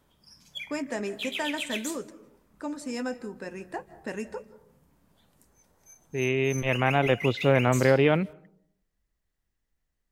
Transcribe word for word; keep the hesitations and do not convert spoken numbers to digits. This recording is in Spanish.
Cuéntame, ¿qué tal la salud? ¿Cómo se llama tu perrita? ¿Perrito? Sí, mi hermana le puso de nombre Orión.